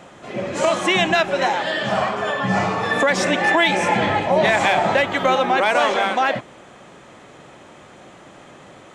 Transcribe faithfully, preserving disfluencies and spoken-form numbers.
Don't see enough of that. Freshly creased. Yeah. Thank you, brother. My right pleasure. On, man. My